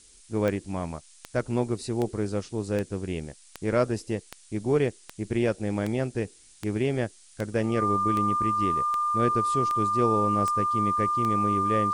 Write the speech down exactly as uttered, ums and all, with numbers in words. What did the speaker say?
— говорит мама. Так много всего произошло за это время. И радости, и горе, и приятные моменты, и время, когда нервы были не при деле. Но это все, что сделало нас такими, какими мы являемся.